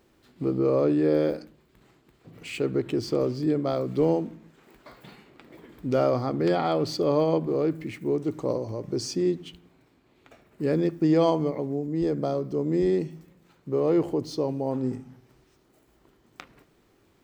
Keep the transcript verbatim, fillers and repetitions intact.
و برای شبکه سازی مردم در همه عرصه ها برای پیشبرد کارها. بسیج یعنی قیام عمومی مردمی برای خودسامانی.